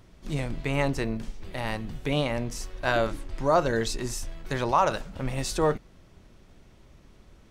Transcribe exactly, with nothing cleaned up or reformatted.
you know, bands and, and bands of brothers is, there's a lot of them. I mean, historic.